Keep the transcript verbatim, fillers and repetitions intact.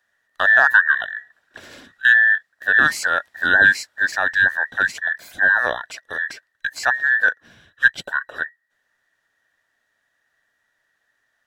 Another Elisa lays this idea of replacement throughout, and it's something that Rich Kaplan